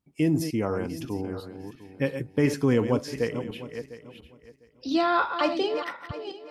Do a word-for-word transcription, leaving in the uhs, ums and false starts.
in C R M tools, basically at what stage? Yeah, I think